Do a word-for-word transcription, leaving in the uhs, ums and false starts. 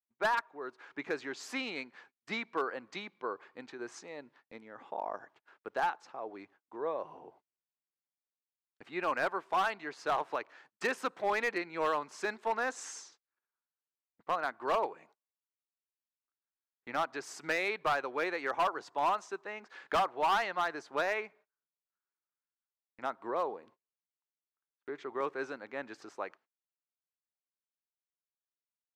backwards because you're seeing deeper and deeper into the sin in your heart. But that's how we grow. If you don't ever find yourself like disappointed in your own sinfulness, you're probably not growing. You're not dismayed by the way that your heart responds to things. God, why am I this way? You're not growing. Spiritual growth isn't, again, just this like